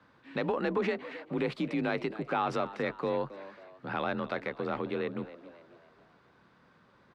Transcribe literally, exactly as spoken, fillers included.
Nebo, nebo že bude chtít United ukázat jako, hele, no tak jako zahodil jednu